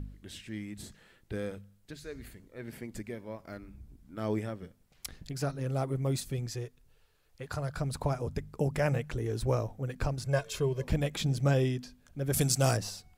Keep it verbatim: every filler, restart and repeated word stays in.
the streets, the just everything, everything together, and now we have it. Exactly, and like with most things, it it kind of comes quite or organically as well. When it comes natural, the connection's made, and everything's nice.